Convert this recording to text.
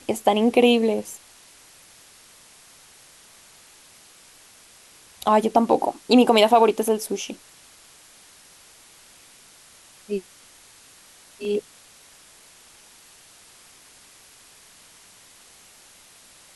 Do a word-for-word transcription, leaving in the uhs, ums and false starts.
Están increíbles. Ah, yo tampoco. Y mi comida favorita es el sushi. Y, y